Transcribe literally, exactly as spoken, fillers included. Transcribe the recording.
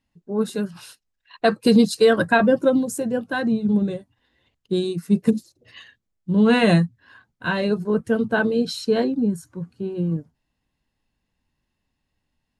Poxa, é porque a gente quer- acaba entrando no sedentarismo, né? Que fica, não é? Aí eu vou tentar mexer aí nisso, porque